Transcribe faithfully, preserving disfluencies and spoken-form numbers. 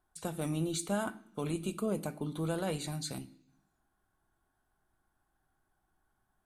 Aktivista feminista, politiko eta kulturala izan zen.